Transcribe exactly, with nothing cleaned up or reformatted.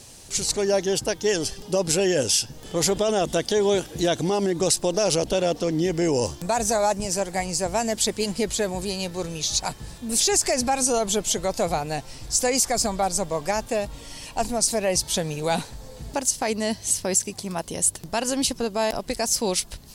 Wszystko jak jest, tak jest. Dobrze jest. Proszę pana, takiego jak mamy gospodarza teraz to nie było. Bardzo ładnie zorganizowane, przepięknie przemówienie burmistrza. Wszystko jest bardzo dobrze przygotowane. Stoiska są bardzo bogate, atmosfera jest przemiła. Bardzo fajny, swojski klimat jest. Bardzo mi się podoba opieka służb.